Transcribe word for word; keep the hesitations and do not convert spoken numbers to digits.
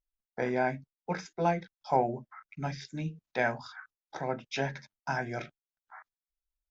Beiau wrth blaid How wnaethon ni dewch project aur.